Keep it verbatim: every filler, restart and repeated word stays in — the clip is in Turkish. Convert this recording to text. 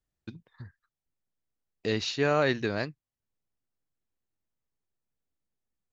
Eşya eldiven.